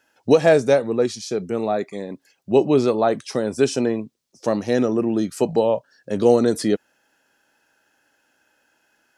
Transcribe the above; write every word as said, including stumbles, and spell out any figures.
What has that relationship been like, and what was it like transitioning from handling Little League football and going into your